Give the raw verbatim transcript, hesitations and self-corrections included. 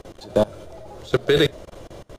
Sepele.